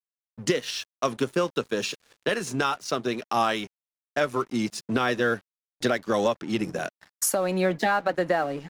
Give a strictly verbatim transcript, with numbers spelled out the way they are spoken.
dish of gefilte fish. That is not something I ever eat. Neither did I grow up eating that. So in your job at the deli,